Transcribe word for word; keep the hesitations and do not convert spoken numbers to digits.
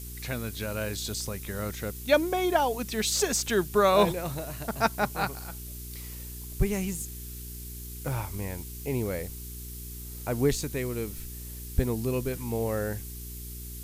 Return of the Jedi is just like Euro Trip. You made out with your sister, bro. I know. But yeah, he's... Oh, man. Anyway, I wish that they would have been a little bit more